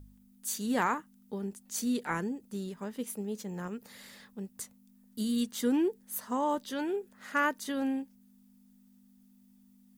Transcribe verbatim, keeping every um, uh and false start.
Chia und Ji-an, die häufigsten Mädchennamen. Und Ijun, Seo-jun, Ha-jun,